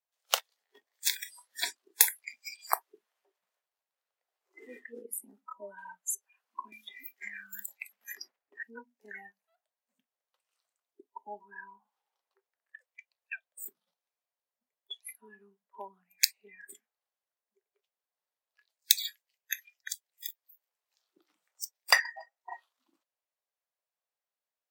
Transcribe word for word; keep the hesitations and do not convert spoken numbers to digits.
Using gloves, but I'm going to add a little bit of oil just so I don't pull on your hair.